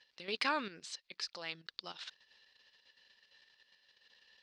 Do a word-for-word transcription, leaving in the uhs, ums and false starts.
"There he comes!" exclaimed Bluff.